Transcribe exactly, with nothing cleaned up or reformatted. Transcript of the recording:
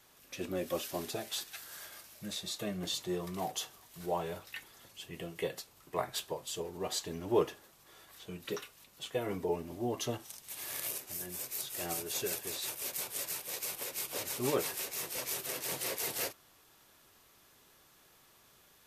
which is made by Spontex. And this is stainless steel, not wire, so you don't get black spots or rust in the wood. So we dip the scouring ball in the water and then scour the surface of the wood.